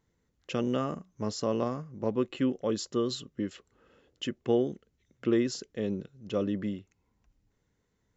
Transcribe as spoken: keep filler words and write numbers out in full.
Chana Masala Barbecued Oysters with Chipotle Glaze and Jalebi